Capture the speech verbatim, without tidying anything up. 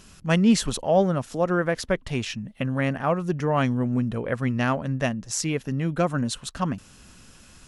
My niece was all in a flutter of expectation and ran out of the drawing-room window every now and then to see if the new governess was coming.